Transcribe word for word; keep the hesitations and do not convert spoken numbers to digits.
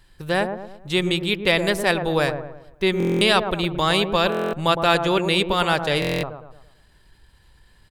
लगदा ऐ जे मिगी टेनिस एल्बो ऐ ते में अपनी बाहीं पर मता जोर नेईं पाना चाहिदा।